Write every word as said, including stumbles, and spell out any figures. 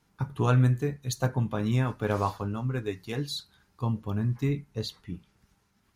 Actualmente esta compañía opera bajo el nombre de Jelcz Componenty S P